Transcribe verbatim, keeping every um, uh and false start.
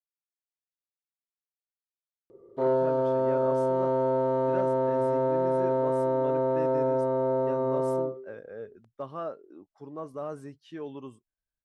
Mental bir şey. Yani aslında biraz e, zihnimizi nasıl manipüle ederiz? Yani nasıl e, e, daha kurnaz, daha zeki oluruz?